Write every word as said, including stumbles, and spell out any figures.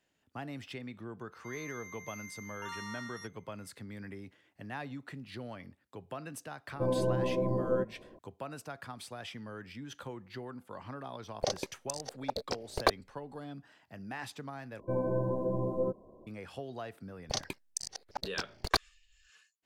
My name's Jamie Gruber, creator of GoBundance Emerge and member of the GoBundance community. And now you can join GoBundance.com slash emerge, GoBundance.com slash emerge. Use code Jordan for one hundred dollars off this twelve-week goal-setting program and mastermind that being a whole life millionaire. Yeah.